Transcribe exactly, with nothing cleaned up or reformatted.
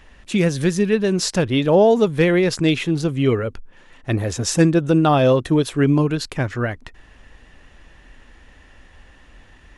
She has visited and studied all the various nations of Europe, and has ascended the Nile to its remotest cataract.